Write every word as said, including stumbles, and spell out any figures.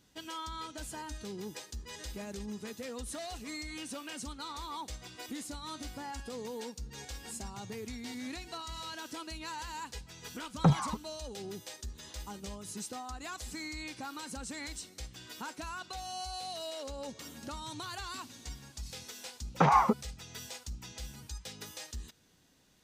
não dá certo. Quero ver teu sorriso mesmo não estando perto. Saber ir embora também é prova de amor. A nossa história fica, mas a gente acabou. Tomara